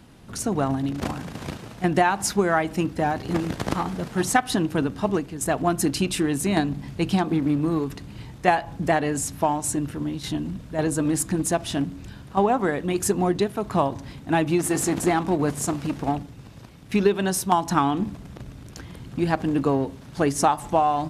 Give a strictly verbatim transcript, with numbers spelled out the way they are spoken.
work so well anymore. And that's where I think that in uh, the perception for the public is that once a teacher is in, they can't be removed. That, that is false information. That is a misconception. However, it makes it more difficult. And I've used this example with some people. If you live in a small town, you happen to go play softball